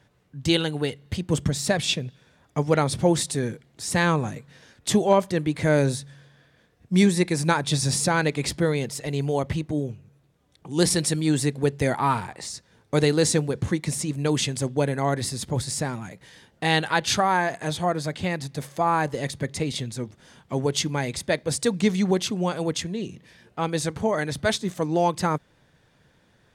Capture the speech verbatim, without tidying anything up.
dealing with people's perception of what I'm supposed to sound like. Too often, because music is not just a sonic experience anymore, people listen to music with their eyes, or they listen with preconceived notions of what an artist is supposed to sound like. And I try as hard as I can to defy the expectations of, of what you might expect, but still give you what you want and what you need. Um, it's important, especially for long time.